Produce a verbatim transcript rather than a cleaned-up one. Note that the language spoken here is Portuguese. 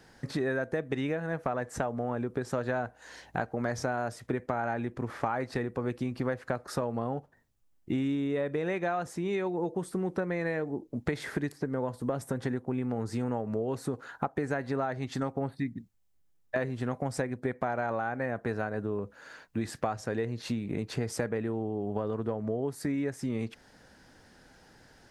A gente até briga, né? Falar de salmão ali, o pessoal já, já começa a se preparar ali pro fight, ali pra ver quem que vai ficar com o salmão. E é bem legal, assim, eu, eu costumo também, né? O, o peixe frito também eu gosto bastante ali com limãozinho no almoço. Apesar de lá a gente não conseguir. É, a gente não consegue preparar lá, né? Apesar, né, do, do espaço ali, a gente, a gente recebe ali o valor do almoço e assim, a gente